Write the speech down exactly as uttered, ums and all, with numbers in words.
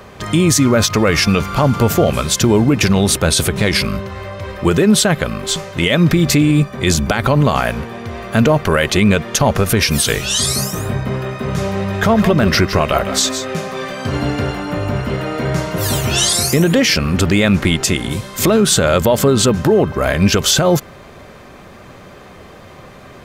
Easy restoration of pump performance to original specification. Within seconds, the M P T is back online and operating at top efficiency. Complementary products. In addition to the M P T, Flowserve offers a broad range of self